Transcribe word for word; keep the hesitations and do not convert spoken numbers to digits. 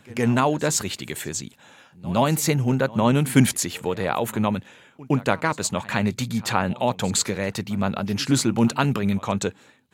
Genau das Richtige für sie. neunzehnhundertneunundfünfzig wurde er aufgenommen und da gab es noch keine digitalen Ortungsgeräte, die man an den Schlüsselbund anbringen konnte.